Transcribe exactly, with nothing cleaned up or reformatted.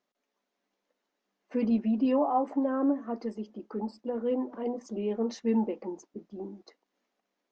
Für die Videoaufnahme hatte sich die Künstlerin eines leeren Schwimmbeckens bedient.